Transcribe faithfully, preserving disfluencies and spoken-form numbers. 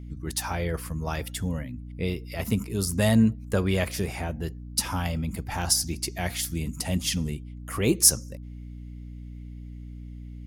retire from live touring. It, I think it was then that we actually had the time and capacity to actually intentionally create something.